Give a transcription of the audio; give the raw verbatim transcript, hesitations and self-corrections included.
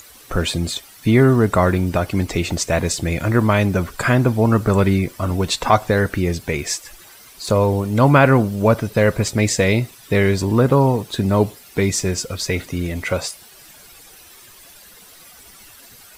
person's fear regarding documentation status may undermine the kind of vulnerability on which talk therapy is based. So no matter what the therapist may say, there is little to no basis of safety and trust.